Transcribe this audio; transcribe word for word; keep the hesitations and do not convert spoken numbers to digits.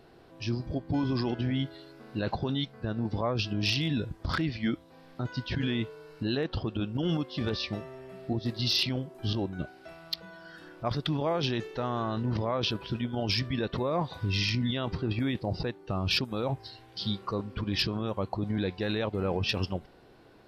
Je vous propose aujourd'hui la chronique d'un ouvrage de Gilles Prévieux intitulé « Lettres de non-motivation » aux éditions Zone. Alors cet ouvrage est un ouvrage absolument jubilatoire. Julien Prévieux est en fait un chômeur qui, comme tous les chômeurs, a connu la galère de la recherche d'emploi.